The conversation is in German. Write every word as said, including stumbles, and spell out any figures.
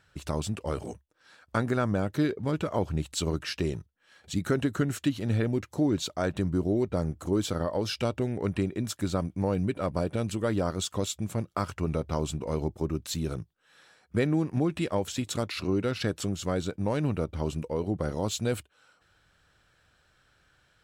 tausend Euro. Angela Merkel wollte auch nicht zurückstehen. Sie könnte künftig in Helmut Kohls altem Büro dank größerer Ausstattung und den insgesamt neun Mitarbeitern sogar Jahreskosten von achthunderttausend Euro produzieren. Wenn nun Multi-Aufsichtsrat Schröder schätzungsweise neunhunderttausend Euro bei Rosneft